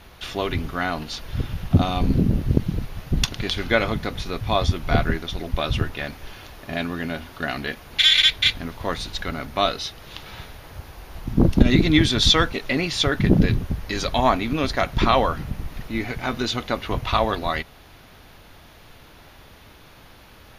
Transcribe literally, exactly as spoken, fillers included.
floating grounds. Um, okay, so we've got it hooked up to the positive battery, this little buzzer again, and we're going to ground it, and of course it's going to buzz. Now you can use a circuit, any circuit that is on, even though it's got power. You have this hooked up to a power line.